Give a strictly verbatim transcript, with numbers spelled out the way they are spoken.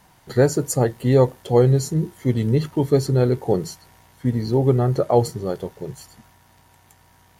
Interesse zeigt Georg Theunissen für die nicht-professionelle Kunst, für die sogenannte Außenseiterkunst.